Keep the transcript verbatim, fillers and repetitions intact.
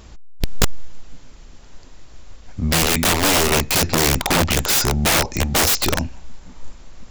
береговые ракетные комплексы бал и бастион